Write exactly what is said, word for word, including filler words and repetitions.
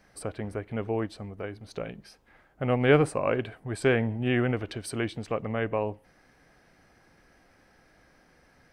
settings, they can avoid some of those mistakes. And on the other side, we're seeing new innovative solutions like the mobile